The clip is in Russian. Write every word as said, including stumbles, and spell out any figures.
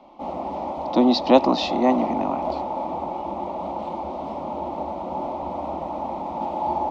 Кто не спрятался, я не виноват.